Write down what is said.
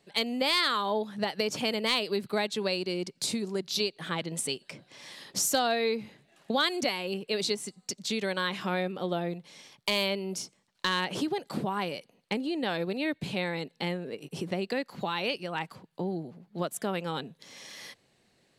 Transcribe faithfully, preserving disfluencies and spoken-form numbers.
And now that they're ten and eight, we've graduated to legit hide and seek. So one day, it was just Judah and I home alone, and uh, he went quiet. And you know, when you're a parent and they go quiet, you're like, oh, what's going on?